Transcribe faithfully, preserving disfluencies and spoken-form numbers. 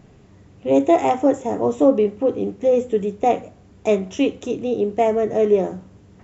greater efforts have also been put in place to detect and treat kidney impairment earlier